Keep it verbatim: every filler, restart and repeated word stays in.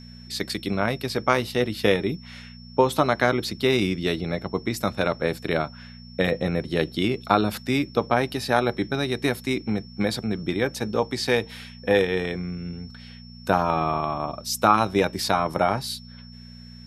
Σε ξεκινάει και σε πάει χέρι-χέρι, πώς το ανακάλυψε και η ίδια η γυναίκα που επίσης ήταν θεραπεύτρια ε, ενεργειακή, αλλά αυτή το πάει και σε άλλα επίπεδα, γιατί αυτή με, μέσα από την εμπειρία της εντόπισε ε, τα στάδια της άβρας